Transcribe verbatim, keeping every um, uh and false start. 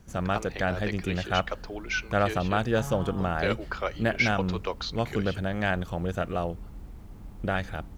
สามารถจัดการให้จริงๆนะครับแต่เราสามารถที่จะส่งจดหมายแนะนำว่าคุณเป็นพนักงานของบริษัทเราได้ครับ